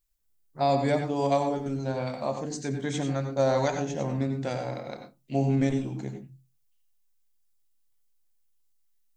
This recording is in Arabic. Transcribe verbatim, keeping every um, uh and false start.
اه بياخدوا اول اه فيرست امبريشن ان انت وحش او ان انت مهمل وكده.